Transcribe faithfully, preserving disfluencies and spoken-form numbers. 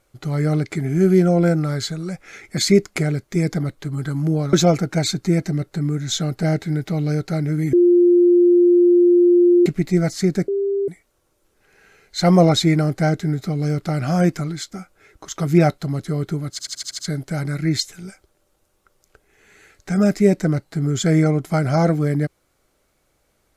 Tuo jollekin hyvin olennaiselle ja sitkeälle tietämättömyyden muodolle. Toisaalta tässä tietämättömyydessä on täytynyt olla jotain hyvin pitivät siitä kiinni. Samalla siinä on täytynyt olla jotain haitallista, koska viattomat joutuivat sen tähden ristille. Tämä tietämättömyys ei ollut vain harvojen ja